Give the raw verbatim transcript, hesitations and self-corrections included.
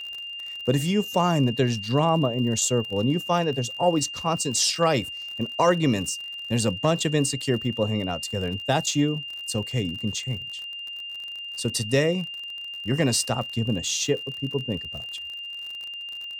But if you find that there's drama in your circle and you find that there's always constant strife and arguments, there's a bunch of insecure people hanging out together, and if that's you, it's okay. You can change. So today, you're going to stop giving a shit what people think about you.